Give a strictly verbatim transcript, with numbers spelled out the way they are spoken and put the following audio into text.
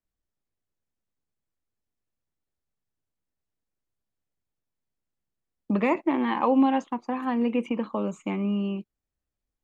بجد انا اول مره اسمع بصراحه عن ليجاسي ده خالص يعني.